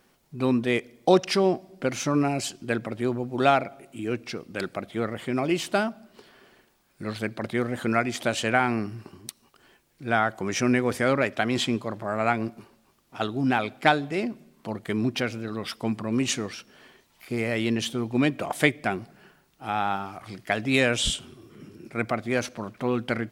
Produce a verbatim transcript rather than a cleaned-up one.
donde ocho personas del Partido Popular y ocho del Partido Regionalista. Los del Partido Regionalista serán la comisión negociadora y también se incorporarán algún alcalde, porque muchos de los compromisos que hay en este documento afectan a alcaldías repartidas por todo el territorio